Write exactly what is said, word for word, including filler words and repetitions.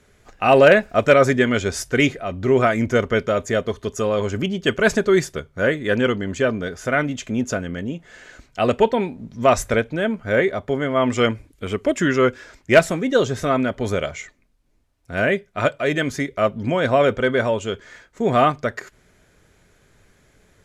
Ale, a teraz ideme, že strih a druhá interpretácia tohto celého, že vidíte presne to isté, hej, ja nerobím žiadne srandičky, nič sa nemení, ale potom vás stretnem, hej, a poviem vám, že, že počuj, že ja som videl, že sa na mňa pozeráš, hej, a, a idem si, a v mojej hlave prebiehal, že fúha, tak